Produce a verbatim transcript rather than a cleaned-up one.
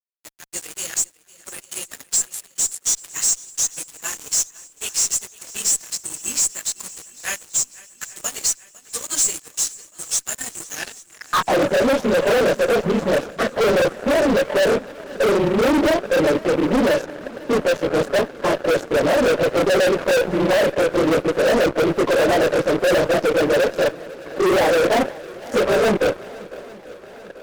cambio de ideas, proyecta mensajes clásicos, medievales, existencialistas, nihilistas, contemporáneos, actuales, todos ellos nos van a ayudar a hacernos mejor nosotros mismos, a conocer mejor el mundo en el que vivimos y, por supuesto, a cuestionarlo, porque ya lo dijo Marco Tulio Cicerón, el político romano que sentó las bases del derecho, y la verdad se corrompe.